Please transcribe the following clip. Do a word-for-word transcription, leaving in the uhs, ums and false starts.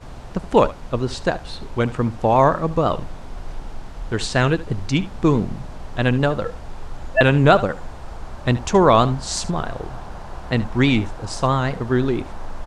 The foot of the steps went from far above. There sounded a deep boom, and another, and another, and Turan smiled and breathed a sigh of relief.